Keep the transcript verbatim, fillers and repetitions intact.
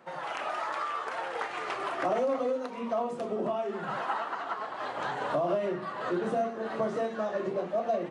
Pareho kayo naging kaos sa buhay. Okay, fifty-seven percent mga kaibigan. Okay.